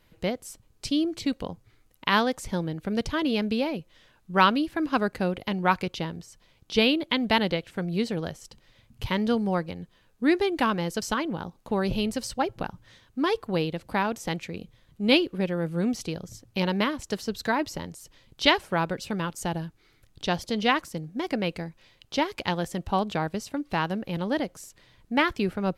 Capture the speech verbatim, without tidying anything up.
Bits, Team Tuple, Alex Hillman from the Tiny M B A, Rami from Hovercode and Rocket Gems, Jane and Benedict from Userlist, Kendall Morgan, Ruben Gomez of Signwell, Corey Haynes of Swipewell, Mike Wade of Crowd Sentry, Nate Ritter of Roomsteals, Anna Mast of SubscribeSense, Jeff Roberts from Outseta, Justin Jackson, Megamaker, Jack Ellis and Paul Jarvis from Fathom Analytics, Matthew from A